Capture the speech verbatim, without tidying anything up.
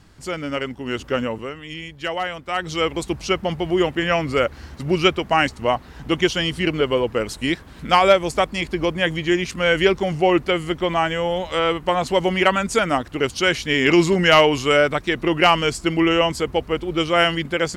ceny na rynku mieszkaniowym i działają tak, że po prostu przepompowują pieniądze z budżetu państwa do kieszeni firm deweloperskich. No ale w ostatnich tygodniach widzieliśmy wielką woltę w wykonaniu pana Sławomira Mencena, który wcześniej rozumiał, że takie programy stymulujące popyt uderzają w interesy